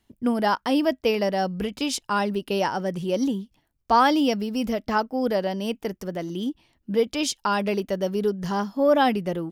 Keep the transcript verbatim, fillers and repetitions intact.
ಎಂಟುನೂರ ಐವತ್ತೇಳರ ಬ್ರಿಟಿಷ್ ಆಳ್ವಿಕೆಯ ಅವಧಿಯಲ್ಲಿ, ಪಾಲಿಯ ವಿವಿಧ ಠಾಕೂರರ ನೇತೃತ್ವದಲ್ಲಿ ಬ್ರಿಟಿಷ್ ಆಡಳಿತದ ವಿರುದ್ಧ ಹೋರಾಡಿದರು.